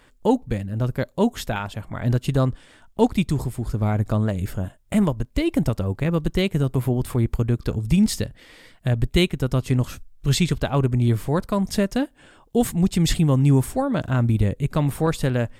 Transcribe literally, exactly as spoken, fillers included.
ook ben en dat ik er ook sta, zeg maar. En dat je dan ook die toegevoegde waarde kan leveren. En wat betekent dat ook? Hè? Wat betekent dat bijvoorbeeld voor je producten of diensten? Uh, betekent dat dat je nog precies op de oude manier voort kan zetten? Of moet je misschien wel nieuwe vormen aanbieden? Ik kan me voorstellen